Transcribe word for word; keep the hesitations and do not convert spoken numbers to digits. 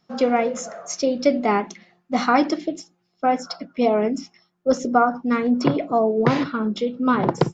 Meteorites stated that the height of its first appearance was about ninety or one hundred miles.